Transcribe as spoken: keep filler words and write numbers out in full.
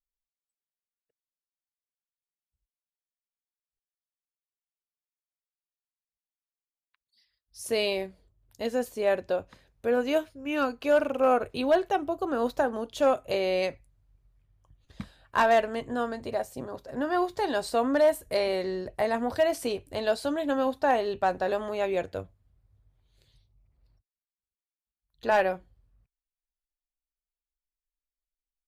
Sí, eso es cierto. Pero Dios mío, qué horror. Igual tampoco me gusta mucho. Eh... A ver, me- no, mentira, sí me gusta. No me gusta en los hombres, el... en las mujeres sí. En los hombres no me gusta el pantalón muy abierto. Claro.